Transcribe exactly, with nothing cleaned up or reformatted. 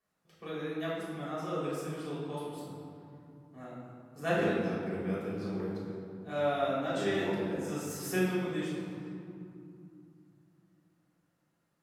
Някой спомена за дали се вижда от космоса. Знаете ли? Да, пирамидата ли за морето? Значи, за съвсем друго нещо.